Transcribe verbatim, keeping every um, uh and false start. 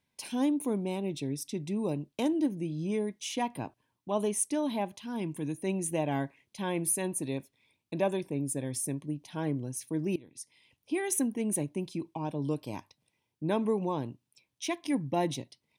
Time for managers to do an end-of-the-year checkup while they still have time for the things that are time-sensitive and other things that are simply timeless for leaders. Here are some things I think you ought to look at. Number one, check your budget.